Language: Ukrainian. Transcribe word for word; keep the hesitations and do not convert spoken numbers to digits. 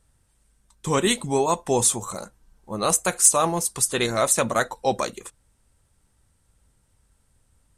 Торік була посуха. У нас так само спостерігався брак опадів.